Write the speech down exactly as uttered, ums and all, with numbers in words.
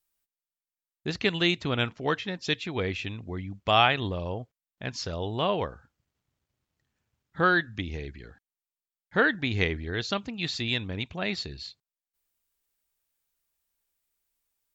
This can lead to an unfortunate situation where you buy low and sell lower. Herd behavior. Herd behavior is something you see in many places.